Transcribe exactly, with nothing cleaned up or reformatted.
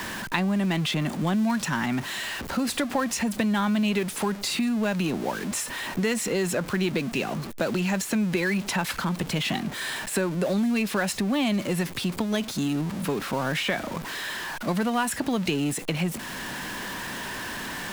I want to mention one more time, Post Reports has been nominated for two Webby Awards. This is a pretty big deal, but we have some very tough competition. So the only way for us to win is if people like you vote for our show. Over the last couple of days, it has...